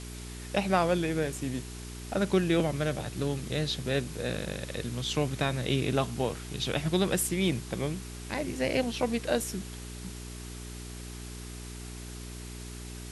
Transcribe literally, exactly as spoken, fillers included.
احنا عملنا ايه بقى يا سيدي؟ انا كل يوم عمال ابعت لهم يا شباب، آه المشروع بتاعنا ايه؟ إيه الاخبار يا شباب؟ احنا كنا مقسمين تمام، عادي زي اي مشروع بيتقسم.